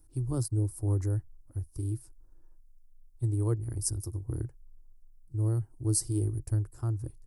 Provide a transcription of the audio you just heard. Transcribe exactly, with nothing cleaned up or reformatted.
He was no forger or thief, in the ordinary sense of the word, nor was he a returned convict.